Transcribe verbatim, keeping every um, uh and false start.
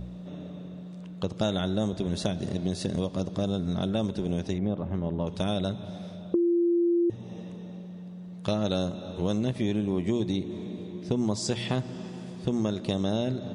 قد قال العلامة ابن سعد ابن س... وقد قال العلامة ابن عثيمين رحمه الله تعالى قال: والنفي للوجود ثم الصحة ثم الكمال